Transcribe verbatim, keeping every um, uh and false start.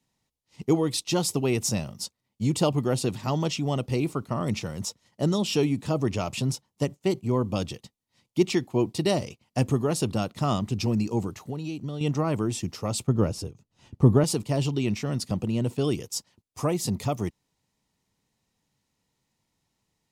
It works just the way it sounds. You tell Progressive how much you want to pay for car insurance, and they'll show you coverage options that fit your budget. Get your quote today at Progressive dot com to join the over twenty-eight million drivers who trust Progressive. Progressive Casualty Insurance Company and Affiliates. Price and coverage.